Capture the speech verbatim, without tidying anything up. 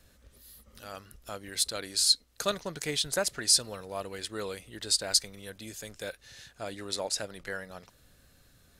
um, of your studies. Clinical implications, that's pretty similar in a lot of ways, really. You're just asking, you know, do you think that uh, your results have any bearing on